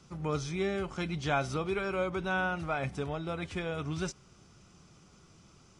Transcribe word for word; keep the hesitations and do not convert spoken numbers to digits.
بازی خیلی جذابی رو ارائه بدن و احتمال داره که روز